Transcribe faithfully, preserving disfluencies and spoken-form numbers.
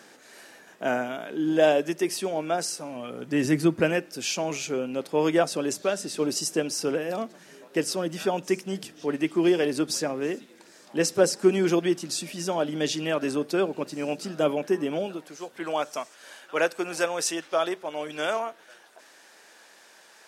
Euh, la détection en masse euh, des exoplanètes change notre regard sur l'espace et sur le système solaire. Quelles sont les différentes techniques pour les découvrir et les observer? L'espace connu aujourd'hui est-il suffisant à l'imaginaire des auteurs ou continueront-ils d'inventer des mondes toujours plus lointains? Voilà de quoi nous allons essayer de parler pendant une heure.